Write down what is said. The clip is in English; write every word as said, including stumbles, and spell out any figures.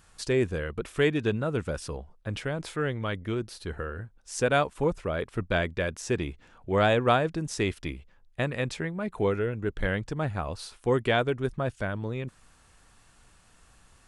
stay there, but freighted another vessel, and transferring my goods to her, set out forthright for Baghdad city, where I arrived in safety, and entering my quarter and repairing to my house, foregathered with my family and